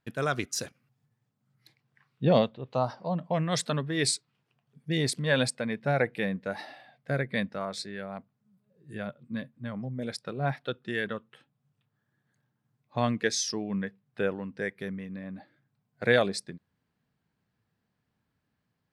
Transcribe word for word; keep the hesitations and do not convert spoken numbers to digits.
niitä lävitse. Joo, tota, on, on nostanut viisi, viisi mielestäni tärkeintä, tärkeintä asiaa, ja ne, ne on mun mielestä lähtötiedot, hankesuunnittelun tekeminen, realistinen